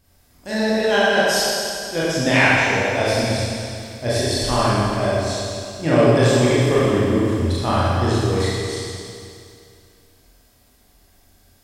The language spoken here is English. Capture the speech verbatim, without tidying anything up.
And that's, that's natural as he's, as his time, as, you know, as we get further removed from his time, his voice